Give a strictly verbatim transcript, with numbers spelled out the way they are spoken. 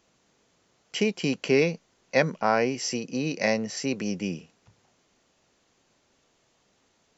T T K M I C E and C B D